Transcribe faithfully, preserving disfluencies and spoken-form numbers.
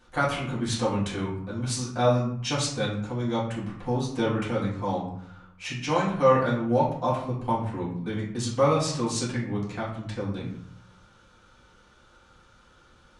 Catherine could be stubborn too, and Missus Allen just then coming up to propose their returning home, she joined her and walked out of the pump room, leaving Isabella still sitting with Captain Tilney.